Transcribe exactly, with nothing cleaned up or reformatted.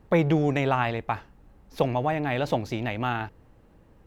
ไปดูในไลน์เลยปะส่งมาว่ายังไงแล้วส่งสีไหนมา